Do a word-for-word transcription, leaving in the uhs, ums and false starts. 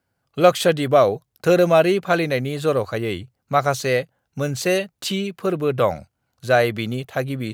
लक्षद्वीपआव धोरोमारि फालिनायनि जर'खायै माखासे मोनसे थि फोरबो दं जाय बेनि थागिबि